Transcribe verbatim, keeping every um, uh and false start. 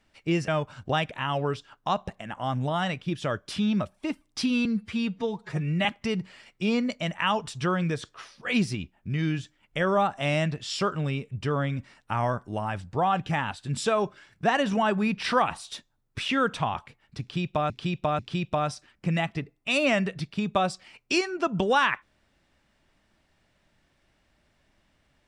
is, you know, like ours, up and online. It keeps our team of fifteen people connected in and out during this crazy news era, and certainly during our live broadcast. And so that is why we trust Pure Talk to keep us, keep us, keep us connected and to keep us in the black.